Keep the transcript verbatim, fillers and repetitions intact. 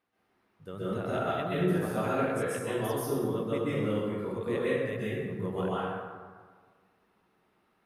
ދޮންތަ އެންމެ ފަހަރަކުވެސް އެ މައުސޫލު ނުބިދިން ލޯބިކޮށް ގޮވޭ ދެނީ ނުގޮމާނެ